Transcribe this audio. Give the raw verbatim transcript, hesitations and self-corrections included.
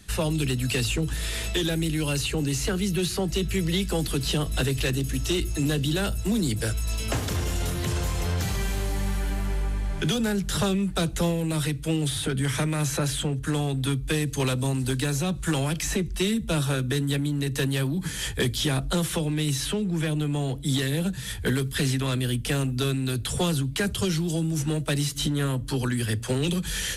Forme de l'éducation et l'amélioration des services de santé publique. Entretien avec la députée Nabila Mounib. Donald Trump attend la réponse du Hamas à son plan de paix pour la bande de Gaza, plan accepté par Benjamin Netanyahou, qui a informé son gouvernement hier. Le président américain donne trois ou quatre jours au mouvement palestinien pour lui répondre.